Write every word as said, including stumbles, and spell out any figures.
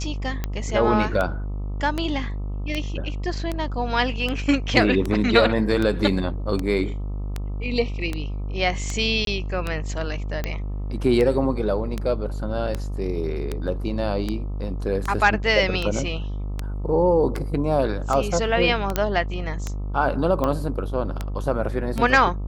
chica que se llama Camila. Yo dije, esto suena como alguien que sí, habla definitivamente es latina, ok. Y le escribí, y así comenzó la historia. Y que ella era como que la única persona este, latina ahí entre estas aparte de mí, personas. Sí. Oh, qué genial. Ah, sí, o sea, solo fue... habíamos dos latinas. Ah, ¿no la conoces en persona? O sea, me refiero a eso. Bueno,